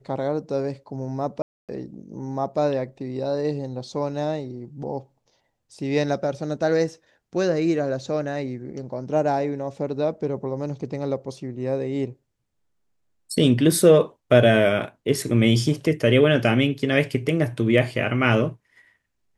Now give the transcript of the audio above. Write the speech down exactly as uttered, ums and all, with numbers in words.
descargar tal vez como un mapa, eh, un mapa de actividades en la zona y vos, si bien la persona tal vez pueda ir a la zona y encontrar ahí una oferta, pero por lo menos que tenga la posibilidad de ir. Sí, incluso para eso que me dijiste, estaría bueno también que una vez que tengas tu viaje armado,